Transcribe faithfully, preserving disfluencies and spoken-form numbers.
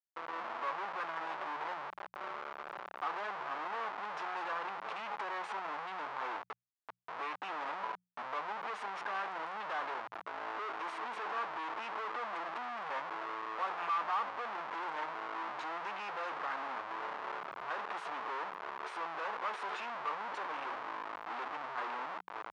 बहू बनाने की है। अगर हमने अपनी जिम्मेदारी ठीक तरह से नहीं निभाई, बेटी में बहू के संस्कार नहीं डाले, तो इसकी सजा बेटी को तो मिलती ही है और माँ बाप को मिलती है जिंदगी भर गाली। हर किसी को सुंदर और सुशील बहू चाहिए, लेकिन भाइयों